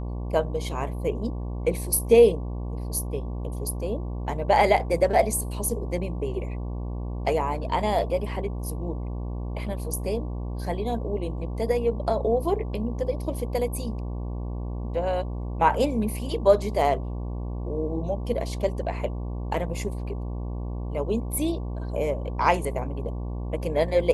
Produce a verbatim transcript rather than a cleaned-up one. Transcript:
كان مش عارفه ايه. الفستان الفستان الفستان انا بقى، لا ده ده بقى لسه حاصل قدامي امبارح. يعني انا جالي حاله ذهول. احنا الفستان خلينا نقول ان ابتدى يبقى اوفر، انه ابتدى يدخل في التلاتين ده، مع ان في بادجت اقل وممكن اشكال تبقى حلوه. انا بشوف كده لو انت عايزه تعملي ده، لكن انا